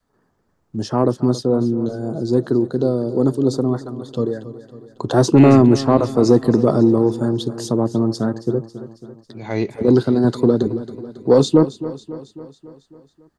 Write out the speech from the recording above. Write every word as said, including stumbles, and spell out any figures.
مش هعرف مثلا اذاكر وكده. وانا في اولى ثانوي واحنا بنختار يعني، كنت حاسس ان انا مش هعرف اذاكر بقى اللي هو فاهم ست سبع ثمان ساعات كده. دي حقيقة. فده اللي خلاني ادخل ادبي واصلا